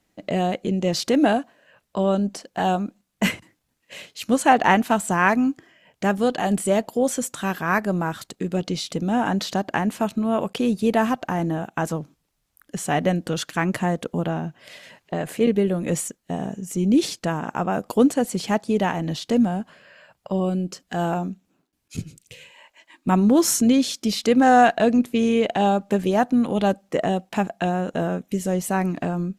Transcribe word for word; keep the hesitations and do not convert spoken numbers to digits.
äh, in der Stimme. Und ähm, ich muss halt einfach sagen, da wird ein sehr großes Trara gemacht über die Stimme, anstatt einfach nur, okay, jeder hat eine. Also es sei denn, durch Krankheit oder äh, Fehlbildung ist äh, sie nicht da. Aber grundsätzlich hat jeder eine Stimme. Und ähm, man muss nicht die Stimme irgendwie äh, bewerten oder, äh, äh, äh, wie soll ich sagen, ähm,